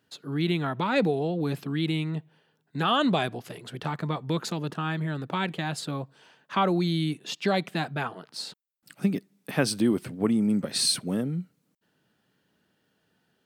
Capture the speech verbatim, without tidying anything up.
reading our Bible with reading non-Bible things. We talk about books all the time here on the podcast, so how do we strike that balance? I think it has to do with, what do you mean by swim?